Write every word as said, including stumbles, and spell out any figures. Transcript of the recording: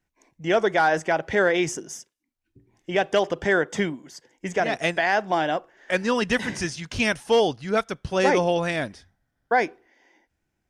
The other guy's got a pair of aces. He got dealt a pair of twos. He's got yeah, a and, bad lineup. And the only difference is you can't fold. You have to play right. the whole hand. Right.